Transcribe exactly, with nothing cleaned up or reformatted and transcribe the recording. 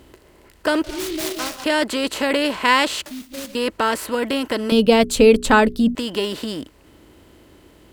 Company ने आखेआ जे छड़े हैश कीते गे पासवर्डें कन्नै गै छेड़छाड़ कीती गेई ही।